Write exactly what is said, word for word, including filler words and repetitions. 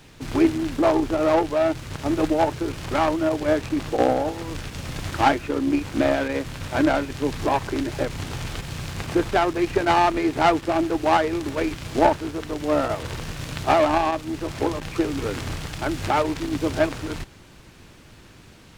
Wind blows her over, and the waters drown her where she falls. I shall meet Mary and her little flock in heaven. The Salvation Army is out on the wild waste waters of the world. Our arms are full of children and thousands of helpless